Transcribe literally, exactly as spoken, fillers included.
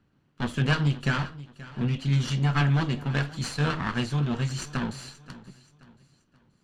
Dans ce dernier cas, on utilise généralement des convertisseurs à réseau de résistance.